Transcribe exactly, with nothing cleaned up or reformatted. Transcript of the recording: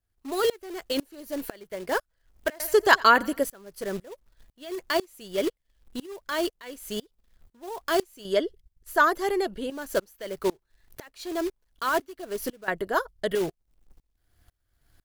మూలధన ఇన్ఫ్యూజన్ ఫలితంగా ప్రస్తుత ఆర్థిక సంవత్సరంలో ఎన్ఐసిఎల్, యుఐఐసి, ఒఐసిఎల్ సాధారణ బీమా సంస్థలకు తక్షణం ఆర్థిక వెసులుబాటుగా రూ.